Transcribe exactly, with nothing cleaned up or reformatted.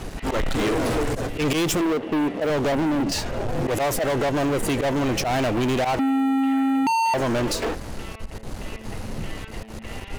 Back to you. Engagement with the federal government, with our federal government, with the government of China. We need our government